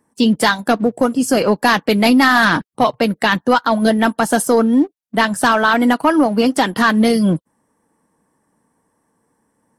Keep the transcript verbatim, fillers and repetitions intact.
จริงจังกับบุคคลที่สวยโอกาสเป็นนายหน้าเพราะเป็นการตัวเอาเงินนำประชาชนดังสาวลาวในนครหลวงเวียงจันทน์ท่านหนึ่ง